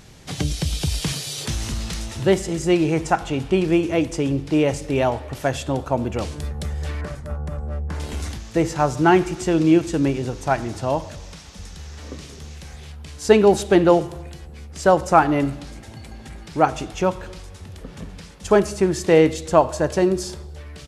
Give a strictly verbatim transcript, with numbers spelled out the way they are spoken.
This is the Hitachi D V eighteen D S D L professional combi drill. This has ninety-two newton meters of tightening torque, single spindle, self-tightening ratchet chuck, twenty-two stage torque settings,